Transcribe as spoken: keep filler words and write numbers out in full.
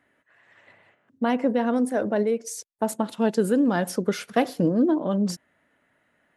Maike, wir haben uns ja überlegt, was macht heute Sinn, mal zu besprechen. Und